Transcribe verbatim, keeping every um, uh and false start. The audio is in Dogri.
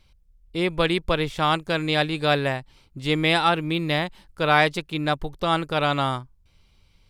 एह् बड़ी परेशान करने आह्‌ली गल्ल ऐ जे में हर म्हीनै कराए च किन्ना भुगतान करा ना आं।